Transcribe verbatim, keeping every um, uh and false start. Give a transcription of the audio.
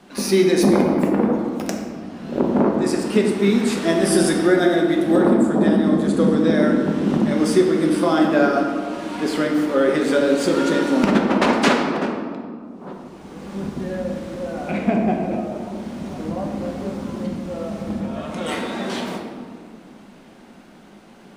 see this before. This is Kitts Beach, and this is a grid I'm going to be working for Daniel just over there, and we'll see if we can find uh, this ring for his uh, silver chain for him.